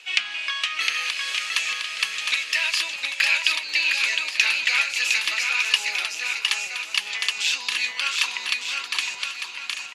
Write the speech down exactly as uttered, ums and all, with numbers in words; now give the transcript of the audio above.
Nitazunguka dunia nitangaze sifa zako.